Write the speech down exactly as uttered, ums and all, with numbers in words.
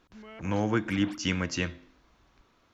новый клип тимати